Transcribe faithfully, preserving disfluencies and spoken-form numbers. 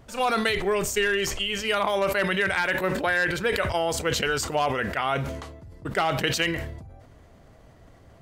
Just want to make World Series easy on Hall of Fame when you're an adequate player. Just make an all switch hitter squad with a god, with god pitching.